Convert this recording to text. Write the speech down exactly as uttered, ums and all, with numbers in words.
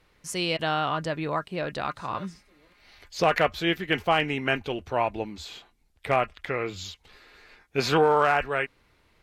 see it uh, on W R K O dot com. Suck up. See if you can find the mental problems cut, because this is where we're at right